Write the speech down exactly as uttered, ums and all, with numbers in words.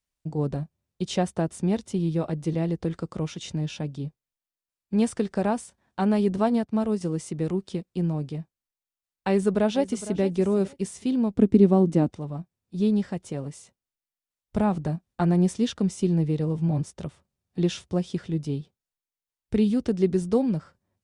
года, и часто от смерти ее отделяли только крошечные шаги. Несколько раз она едва не отморозила себе руки и ноги. А изображать из себя героев из фильма про перевал Дятлова ей не хотелось. Правда, она не слишком сильно верила в монстров, лишь в плохих людей. Приюты для бездомных